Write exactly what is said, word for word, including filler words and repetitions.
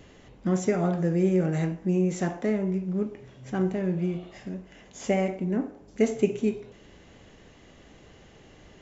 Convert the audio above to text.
not say all the way will help me sometime will be good sometime will be sad you know just take it